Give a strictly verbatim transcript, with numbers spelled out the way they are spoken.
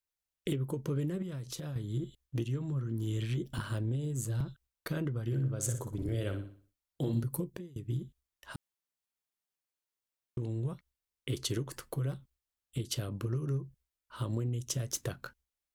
Ebikopo bina bya chai biri omu runyiriri aha meeza kandi bariyo nibaza kubinyweramu. Omu bikopo ebi ekirikutukura, ekya bururu hamwe n'ekya kitaka.